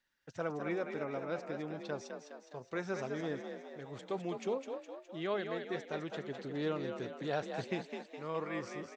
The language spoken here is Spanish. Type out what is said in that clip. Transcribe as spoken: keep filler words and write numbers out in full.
estar aburrida, pero la verdad es que dio muchas sorpresas. A mí me, me gustó mucho. Y obviamente esta lucha que tuvieron entre Piastri, Norris